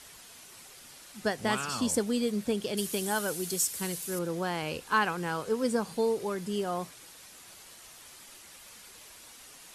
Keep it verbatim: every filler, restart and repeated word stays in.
But that's, wow. She said, we didn't think anything of it. We just kind of threw it away. I don't know. It was a whole ordeal.